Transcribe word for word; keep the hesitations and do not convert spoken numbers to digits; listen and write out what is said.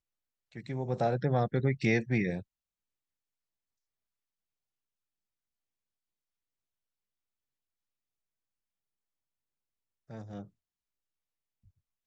क्योंकि वो बता रहे थे वहां पे कोई केव भी है। हाँ हाँ।